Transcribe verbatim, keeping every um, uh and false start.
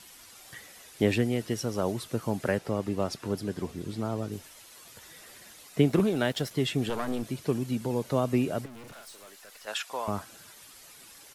Neženiete sa za úspechom preto, aby vás, povedzme, druhí uznávali? Tým druhým najčastejším želaním týchto ľudí bolo to, aby, aby nepracovali tak ťažko a